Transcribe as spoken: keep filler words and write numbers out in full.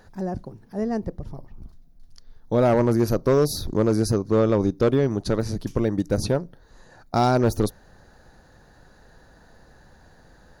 Alarcón. Adelante, por favor. Hola, buenos días a todos, buenos días a todo el auditorio y muchas gracias aquí por la invitación a nuestros